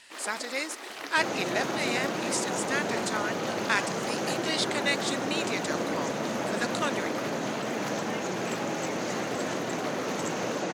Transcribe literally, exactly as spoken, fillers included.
Saturdays at eleven a m Eastern Standard Time at the english connection media dot com for the Conjuring